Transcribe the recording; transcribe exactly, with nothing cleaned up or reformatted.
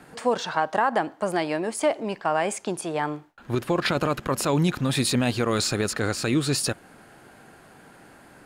Творчага атрада пазнаёміўся Мікалай Скінціян. Вытворчы атрад «Працаўнік» носіць імя Героя Савецкага Саюза.